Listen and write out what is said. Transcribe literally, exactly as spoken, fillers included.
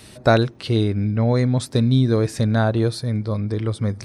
tal que no hemos tenido escenarios en donde los